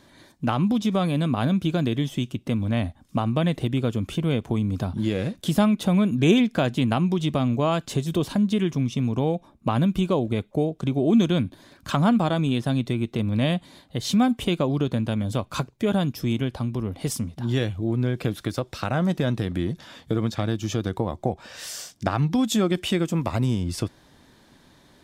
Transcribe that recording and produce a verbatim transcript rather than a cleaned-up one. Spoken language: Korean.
남부지방에는 많은 비가 내릴 수 있기 때문에 만반의 대비가 좀 필요해 보입니다. 예. 기상청은 내일까지 남부지방과 제주도 산지를 중심으로 많은 비가 오겠고 그리고 오늘은 강한 바람이 예상이 되기 때문에 심한 피해가 우려된다면서 각별한 주의를 당부를 했습니다. 예, 오늘 계속해서 바람에 대한 대비 여러분 잘해 주셔야 될 것 같고 남부 지역에 피해가 좀 많이 있었